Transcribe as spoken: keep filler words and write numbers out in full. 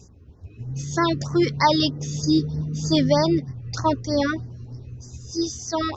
cinq rue Alexis Cévennes, trente et un, six cents